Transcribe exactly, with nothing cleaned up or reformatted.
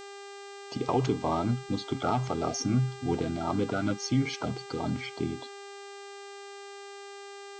Die Autobahn musst du da verlassen, wo der Name deiner Zielstadt dran steht.